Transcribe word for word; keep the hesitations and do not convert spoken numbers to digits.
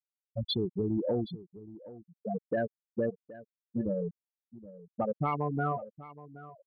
That shit really old. Shit really old. Like that, that, that. You know, you know. By the time I'm out, by the time I'm out.